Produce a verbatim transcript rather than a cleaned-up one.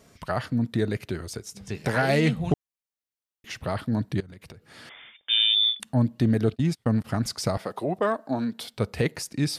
Sprachen und Dialekte übersetzt. dreihundert Sprachen und Dialekte. Und die Melodie ist von Franz Xaver Gruber und der Text ist